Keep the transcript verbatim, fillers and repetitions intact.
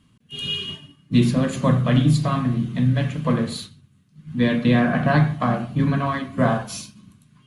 They search for Buddy's family in Metropolis, where they are attacked by humanoid rats.